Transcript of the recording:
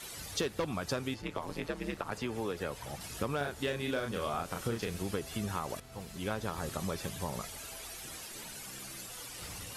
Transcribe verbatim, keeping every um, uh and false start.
即係都唔係真 V C 講先，真 V C 打招呼嘅時候講。咁咧 Yanny Leung就話特區政府被天下圍攻，而家就係咁嘅情況啦。